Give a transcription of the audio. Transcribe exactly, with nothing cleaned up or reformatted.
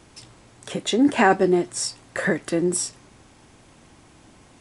kitchen cabinets, curtains,